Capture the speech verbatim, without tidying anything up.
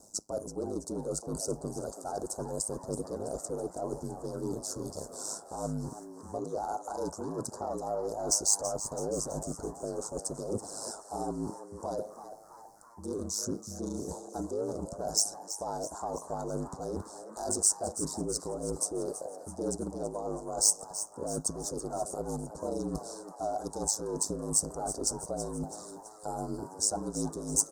But when they do those groups of maybe like five to ten minutes they play together, I feel like that would be very intriguing. Um, but yeah, I, I agree with Kyle Lowry as the star player, as the M V P player for today. Um, but the, the I'm very impressed by how Kawhi Leonard played. As expected, he was going to, there's going to be a lot of rust uh, to be shaken off. I mean, playing uh, against your teammates in practice and playing um, summer league games